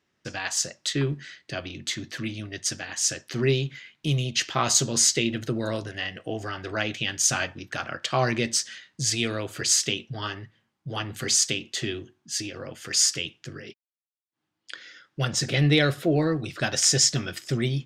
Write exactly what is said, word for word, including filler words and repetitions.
of asset two, W two, three units of asset three in each possible state of the world. And then over on the right-hand side, we've got our targets, zero for state one, one for state two, zero for state three. Once again, therefore, we've got a system of three